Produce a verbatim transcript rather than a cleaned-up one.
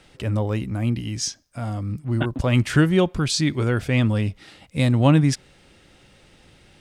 in the late nineties. Um, we were playing Trivial Pursuit with our family, and one of these